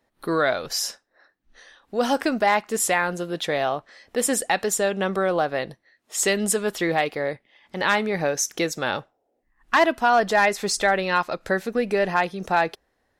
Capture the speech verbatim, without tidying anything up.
Gross. Welcome back to Sounds of the Trail. This is episode number eleven, Sins of a Thru Hiker, and I'm your host, Gizmo. I'd apologize for starting off a perfectly good hiking podcast